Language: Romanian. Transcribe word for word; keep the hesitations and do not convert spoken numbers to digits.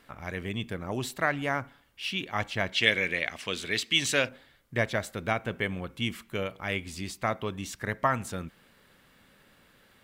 A revenit în Australia și acea cerere a fost respinsă, de această dată pe motiv că a existat o discrepanță